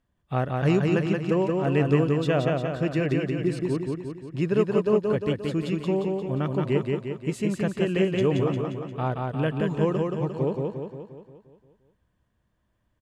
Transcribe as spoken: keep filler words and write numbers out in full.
ᱟᱨ ᱟᱭᱩᱵ ᱞᱟᱹᱜᱤᱫ ᱫᱚ ᱟᱞᱮ ᱫᱚ ᱪᱟ, ᱠᱷᱟᱹᱡᱟᱹᱲᱤ, ᱵᱤᱥᱠᱩᱴ, ᱜᱤᱫᱽᱨᱟᱹ ᱠᱚᱫᱚ ᱠᱟᱹᱴᱤᱡ ᱥᱩᱡᱤ ᱠᱚ ᱚᱱᱟ ᱠᱚᱜᱮ ᱤᱥᱤᱱ ᱠᱟᱛᱮ ᱞᱮ ᱡᱚᱢᱟ ᱟᱨ ᱞᱟᱹᱴᱩ ᱦᱚᱲ ᱦᱚᱸᱠᱚ